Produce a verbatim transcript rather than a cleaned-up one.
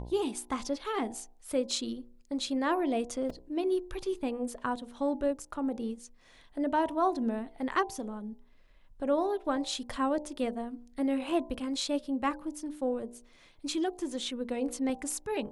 Yes, that it has, said she, and she now related many pretty things out of Holberg's comedies, and about Waldemar and Absalon. But all at once she cowered together, and her head began shaking backwards and forwards, and she looked as if she were going to make a spring.